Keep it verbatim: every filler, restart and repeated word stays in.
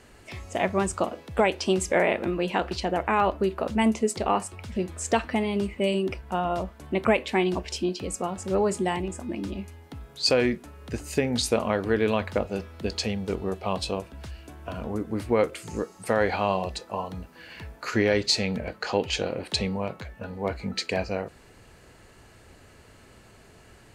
So everyone's got great team spirit and we help each other out. We've got mentors to ask if we're stuck on anything, uh, and a great training opportunity as well. So we're always learning something new. So the things that I really like about the, the team that we're a part of, uh, we, we've worked very hard on creating a culture of teamwork and working together.